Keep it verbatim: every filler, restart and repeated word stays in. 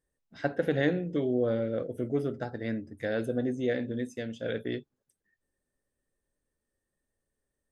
حتى في الهند و- وفي الجزر بتاعت الهند، كزي ماليزيا، اندونيسيا، مش عارف ايه.